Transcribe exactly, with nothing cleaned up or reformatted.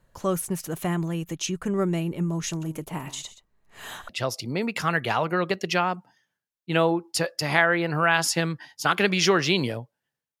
closeness to the family that you can remain emotionally detached. Chelsea, maybe Conor Gallagher will get the job, you know, to, to harry and harass him. It's not going to be Jorginho.